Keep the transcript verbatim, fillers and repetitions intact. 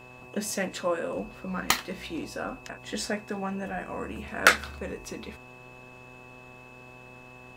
essential oil for my diffuser, just like the one that I already have, but it's a different